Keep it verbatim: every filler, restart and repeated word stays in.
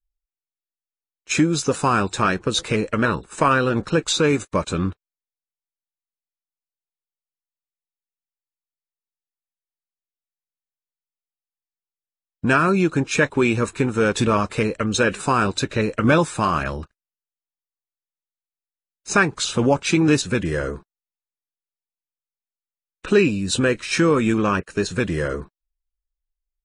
Choose the file type as K M L file and click Save button. Now you can check we have converted our K M Z file to K M L file. Thanks for watching this video. Please make sure you like this video.